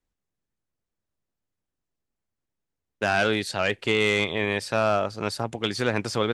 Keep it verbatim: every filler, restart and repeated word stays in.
Claro, y sabes que en esas, en esas apocalipsis la gente se vuelve